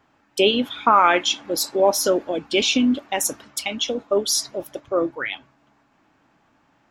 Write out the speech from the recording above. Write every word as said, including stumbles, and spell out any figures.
Dave Hodge was also auditioned as a potential host of the program.